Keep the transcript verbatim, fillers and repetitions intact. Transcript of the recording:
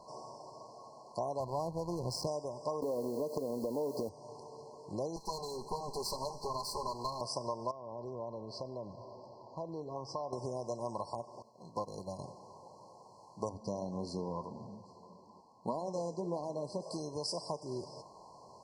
قال الرافضي السابع قول أبي بكر عند موته: ليتني كنت سألت رسول الله صلى الله عليه وآله وسلم هل للأنصار في هذا الأمر حق؟ انظر إلى بهتان وزور. وهذا يدل على شك في صحة